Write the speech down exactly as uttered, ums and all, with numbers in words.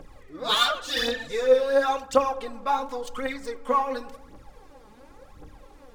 Watch it, yeah, I'm talking about those crazy crawling